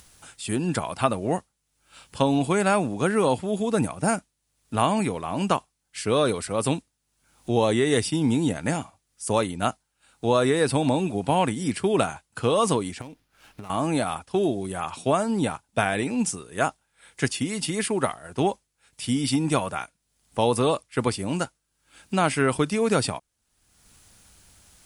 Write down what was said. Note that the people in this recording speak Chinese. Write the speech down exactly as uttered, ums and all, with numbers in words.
寻找它的窝，捧回来五个热乎乎的鸟蛋。狼有狼道，蛇有蛇踪。我爷爷心明眼亮，所以呢，我爷爷从蒙古包里一出来，咳嗽一声，狼呀、兔呀、獾呀、百灵子呀，这齐齐竖着耳朵，提心吊胆，否则是不行的，那是会丢掉小